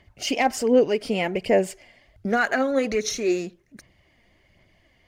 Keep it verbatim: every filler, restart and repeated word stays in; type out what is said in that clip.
She absolutely can, because not only did she